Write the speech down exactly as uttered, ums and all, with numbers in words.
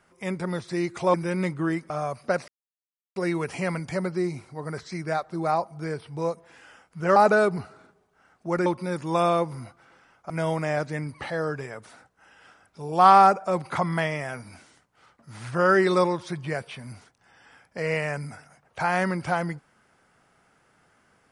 intimacy, clothed in the Greek, uh, especially with him and Timothy. We're going to see that throughout this book. There are a lot of what is love known as imperative. A lot of command, very little suggestion. And time and time again,